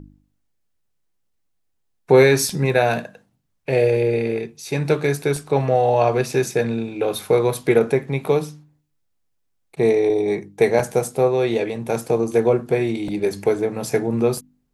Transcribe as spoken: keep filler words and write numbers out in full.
Pues mira, eh, siento que esto es como a veces en los fuegos pirotécnicos, que te gastas todo y avientas todos de golpe y después de unos segundos